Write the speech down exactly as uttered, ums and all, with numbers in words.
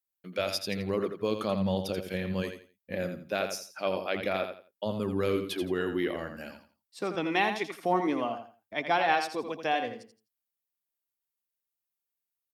investing, wrote a book on multifamily, and that's how I got on the road to where we are now. So the magic formula, I got to ask what, what that is.